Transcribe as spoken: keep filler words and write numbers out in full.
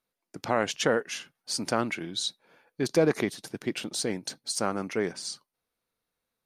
The parish church, Saint Andrew's, is dedicated to the patron saint San Andreas.